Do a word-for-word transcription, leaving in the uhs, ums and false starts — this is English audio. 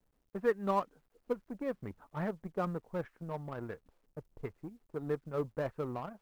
Is it not? But forgive me, I have begun the question on my lips. A pity to live no better life?